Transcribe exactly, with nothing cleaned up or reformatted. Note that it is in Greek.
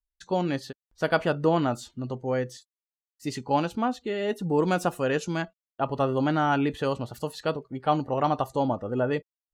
εικόνες, σαν κάποια donuts, να το πω έτσι, στις εικόνες μας και έτσι μπορούμε να τις αφαιρέσουμε από τα δεδομένα λήψεώς μας. Αυτό φυσικά το κάνουν προγράμματα αυτόματα. Δηλαδή,